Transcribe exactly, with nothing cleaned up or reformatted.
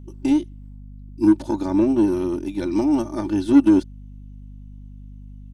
Et nous programmons euh, également un réseau de